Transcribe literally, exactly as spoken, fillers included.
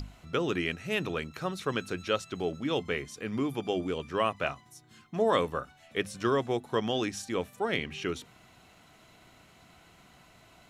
Ability and handling comes from its adjustable wheelbase and movable wheel dropouts. Moreover, its durable chromoly steel frame shows